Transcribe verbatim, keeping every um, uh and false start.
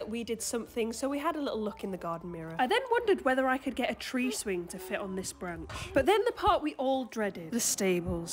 we did something, so we had a little look in the garden mirror. I then wondered whether I could get a tree swing to fit on this branch. But then the part we all dreaded, the stables.